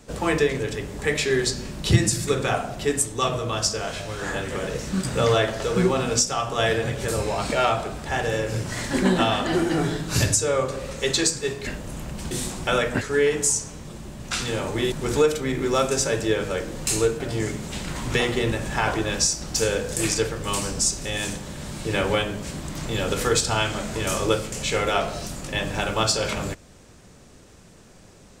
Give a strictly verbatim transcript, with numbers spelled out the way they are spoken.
Pointing, they're taking pictures. Kids flip out. Kids love the mustache more than anybody. They'll like they'll be one at a stoplight, and a kid will walk up and pet it. And, um, and so it just it, it I like creates. You know, we with Lyft we we love this idea of like when you bake in happiness to these different moments. And you know when you know the first time you know a Lyft showed up and had a mustache on the